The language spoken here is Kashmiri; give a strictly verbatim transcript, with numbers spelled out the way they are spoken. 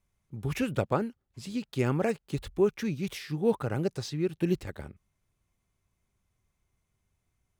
بہٕ چھس دپان ز یہ کیمرا کتھ پٲٹھۍ چھ یتھۍ شوخ رنگہٕ تصویرٕ تُلتھ ہیکان!